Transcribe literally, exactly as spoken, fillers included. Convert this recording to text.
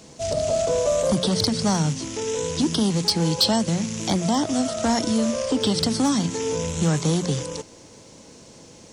The gift of love. You gave it to each other, and that love brought you the gift of life, your baby.